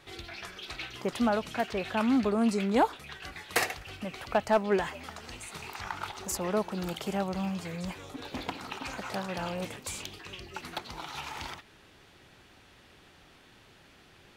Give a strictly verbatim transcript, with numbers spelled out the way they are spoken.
tetumala okukateekamu bulungi nnyo ne tukatabula tusobole okunyikira bulungi nnyo katabula wee tuti